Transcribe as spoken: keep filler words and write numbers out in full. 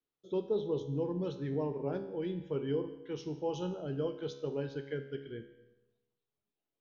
totes les normes d'igual rang o inferior que s'oposen a allò que estableix aquest decret.